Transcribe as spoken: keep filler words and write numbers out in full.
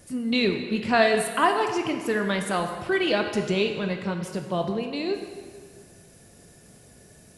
It's new because I like to consider myself pretty up to date when it comes to bubbly news.